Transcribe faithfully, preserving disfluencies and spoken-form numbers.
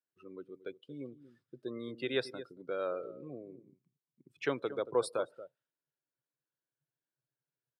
должен быть вот таким. Это неинтересно, когда, ну, в чем тогда просто